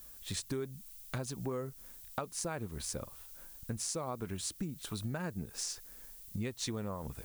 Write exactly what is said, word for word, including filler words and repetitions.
She stood, as it were, outside of herself, and saw that her speech was madness. Yet she went on with it.